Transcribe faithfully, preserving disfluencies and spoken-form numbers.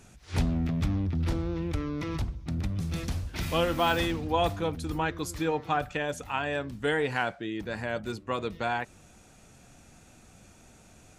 Well, everybody, welcome to the Michael Steele podcast. I am very happy to have this brother back.